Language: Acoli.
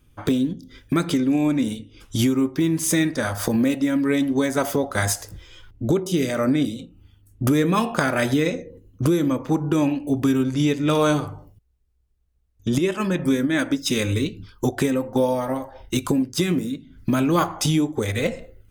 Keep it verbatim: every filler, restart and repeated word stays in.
piny ma kilwongo ni European Center for Medium Range Weather Forecast gotyero ni dwe ma okaro aye dwe ma pud dong obedo liet loyo. Lieto me dwe me abicel okelo goro i kom jami ma lwak tiyo kwede